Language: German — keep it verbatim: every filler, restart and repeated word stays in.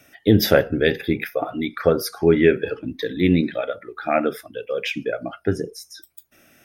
Im Zweiten Weltkrieg war Nikolskoje während der Leningrader Blockade von der deutschen Wehrmacht besetzt.